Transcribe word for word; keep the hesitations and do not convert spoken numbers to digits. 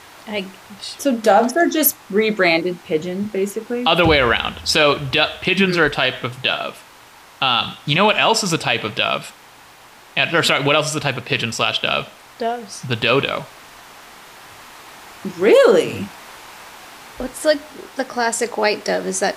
I, so doves are just rebranded pigeon, basically? Other way around. So do, pigeons are a type of dove. Um, you know what else is a type of dove? And, or sorry, what else is a type of pigeon slash dove? Doves. The dodo. Really? What's like the classic white dove? Is that